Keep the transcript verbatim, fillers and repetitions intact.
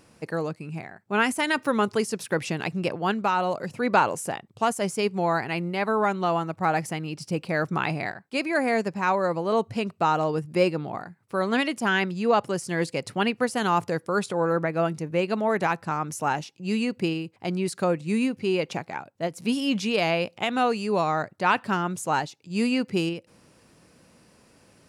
thicker looking hair. When I sign up for monthly subscription, I can get one bottle or three bottles sent. Plus, I save more and I never run low on the products I need to take care of my hair. Give your hair the power of a little pink bottle with Vegamour. For a limited time, U Up listeners get twenty percent off their first order by going to vegamour.com slash UUP and use code U U P at checkout. That's V-E-G-A-M-O-U-R dot com slash U U P.